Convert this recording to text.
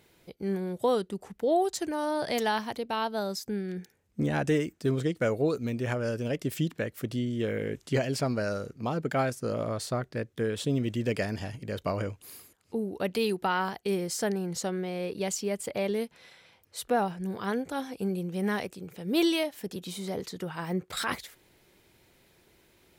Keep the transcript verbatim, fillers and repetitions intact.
nogle råd, du kunne bruge til noget, eller har det bare været sådan... Ja, det, det har måske ikke været råd, men det har været den rigtige feedback, fordi øh, de har alle sammen været meget begejstrede og sagt, at øh, sådan vil de der gerne have i deres baghave. Uh, og det er jo bare øh, sådan en, som øh, jeg siger til alle, spørg nogle andre end dine venner af din familie, fordi de synes altid, du har en pragt